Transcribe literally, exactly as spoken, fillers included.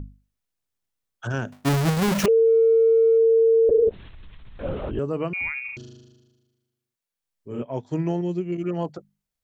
He. çok Ya da ben Böyle aklının olmadığı bir bölüm hatı